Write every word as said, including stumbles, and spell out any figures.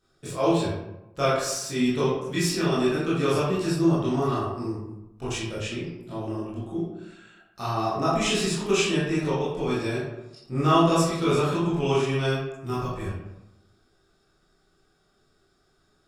v aute, tak si to vysielanie, tento diel zapnite znova doma na hm, počítači alebo na notebooku a napíšte si skutočne tieto odpovede na otázky, ktoré za chvíľku položíme, na papier.